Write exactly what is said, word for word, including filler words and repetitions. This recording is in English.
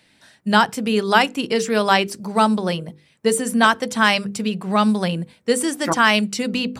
Not to be like the Israelites, grumbling. This is not the time to be grumbling. This is the time to be